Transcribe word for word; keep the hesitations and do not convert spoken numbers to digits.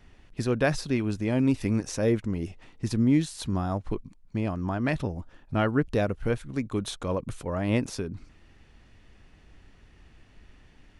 His audacity was the only thing that saved me. His amused smile put me on my mettle, and I ripped out a perfectly good scallop before I answered.